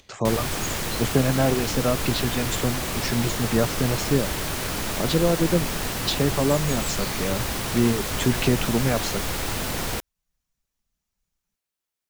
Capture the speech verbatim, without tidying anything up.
falan. Bu sene neredeyse rahat geçireceğimiz son üçüncü sınıf yaz senesi ya. Acaba dedim şey falan mı yapsak ya? Bir Türkiye turu mu yapsak?